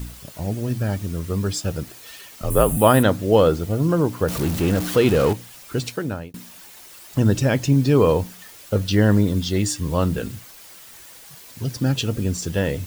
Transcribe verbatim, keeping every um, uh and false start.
all the way back in November seventh. Uh, that lineup was, if I remember correctly, Dana Plato, Christopher Knight, and the tag team duo of Jeremy and Jason London. Let's match it up against today.